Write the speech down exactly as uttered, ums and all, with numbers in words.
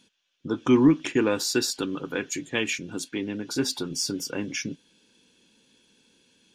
The Gurukular system of education has been in existence since ancient